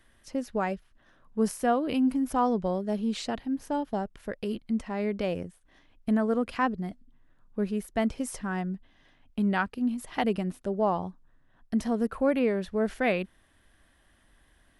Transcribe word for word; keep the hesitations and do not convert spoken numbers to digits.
His wife was so inconsolable that he shut himself up for eight entire days in a little cabinet, where he spent his time in knocking his head against the wall, until the courtiers were afraid